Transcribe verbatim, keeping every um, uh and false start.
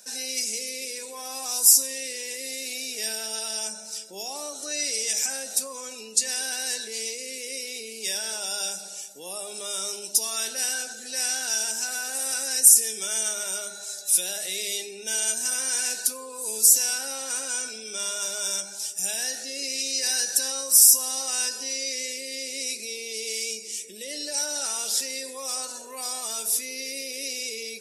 هذه وصية وضيحة جلية ومن طلب لها اسما فإنها تسمى هدية الصديق للأخ والرفيق.